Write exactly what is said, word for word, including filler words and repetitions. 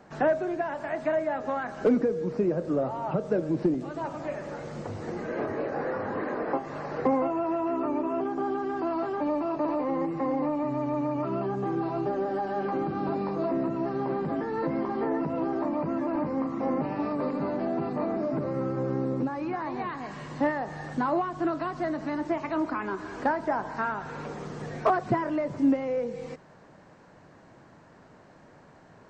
هاتوني قاعد عيش يا اخوان انت قوسني هدلا هدلا قوسني نوعتنا قاعدة أنا فينا سي حاجة وكعنا كاشا ها أتر لسمي